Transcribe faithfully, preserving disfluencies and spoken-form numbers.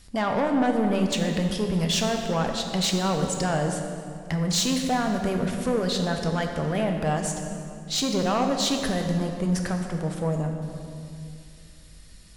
Now Old Mother Nature had been keeping a sharp watch, as she always does, and when she found that they were foolish enough to like the land best, she did all that she could to make things comfortable for them.